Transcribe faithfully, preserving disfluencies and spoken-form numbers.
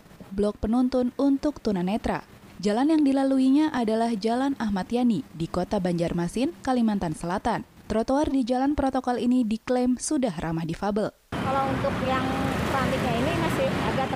Blok penuntun untuk tunanetra. Jalan yang dilaluinya adalah Jalan Ahmad Yani di Kota Banjarmasin, Kalimantan Selatan. Trotoar di jalan protokol ini diklaim sudah ramah difabel. Kalau untuk yang keramiknya ini masih agak